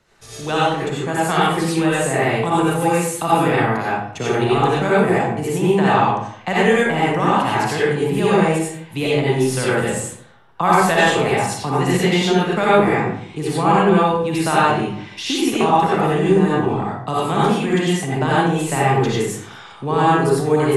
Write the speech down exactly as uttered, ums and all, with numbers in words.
Welcome to Press Conference U S A on the Voice of America. Joining me on the program is Minh Dao, editor and broadcaster in V O A's Vietnamese service. Our special guest on this edition of the program is Wanro Usadi. She's the author of a new memoir of monkey bridges and banh mi sandwiches. Wan was born in